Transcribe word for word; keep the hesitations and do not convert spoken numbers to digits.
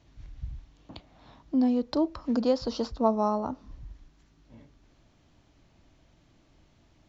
на ютуб где существовала